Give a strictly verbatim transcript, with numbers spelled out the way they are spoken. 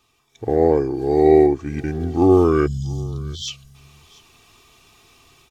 I love eating brains.